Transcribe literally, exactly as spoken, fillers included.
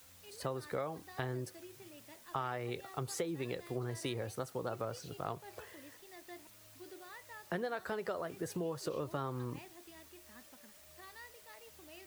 to tell this girl, and I, I'm saving it for when I see her, so that's what that verse is about. And then I kind of got like this more sort of, um,